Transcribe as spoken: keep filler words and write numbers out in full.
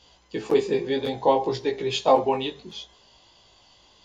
que foi servido em copos de cristal bonitos.